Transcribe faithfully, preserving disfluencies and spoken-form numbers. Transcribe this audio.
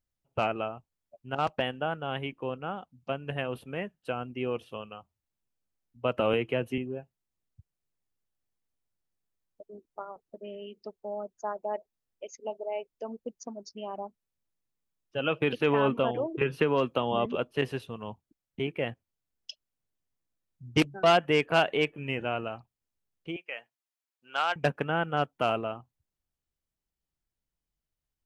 ताला। ना पैंदा ना ही कोना, बंद है उसमें चांदी और सोना। बताओ ये क्या चीज है। अरे बाप रे, ये तो बहुत ज्यादा ऐसे लग रहा है, एकदम कुछ समझ नहीं आ रहा। चलो फिर एक से काम बोलता हूँ, करो। फिर से बोलता हूँ, आप हम्म। अच्छे से सुनो। ठीक है। हाँ। डिब्बा देखा एक निराला। ठीक है। ना ढकना ना ताला।